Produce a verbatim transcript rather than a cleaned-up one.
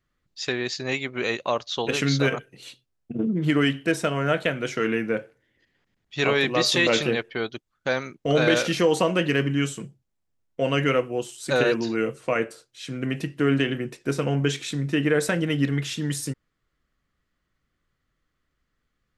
seviyesi ne gibi e- artısı E oluyor ki sana? şimdi Heroic'te sen oynarken de şöyleydi. Hero'yu biz şey Hatırlarsın için belki. yapıyorduk. Hem on beş e, kişi olsan da girebiliyorsun. Ona göre boss scale evet, oluyor fight. Şimdi Mythic'te öyle değil. Mythic'te sen on beş kişi Mythic'e girersen yine yirmi kişiymişsin.